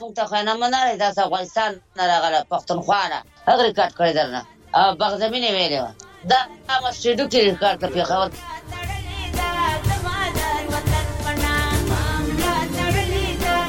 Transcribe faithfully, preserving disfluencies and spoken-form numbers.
پښتنه مناله د افغانستان نه راغله پښتونخوا نه هغه ریکارډ کړی درنه او بغزمینه ویلې دا مسجدو کې ریکارډ کړ په خبر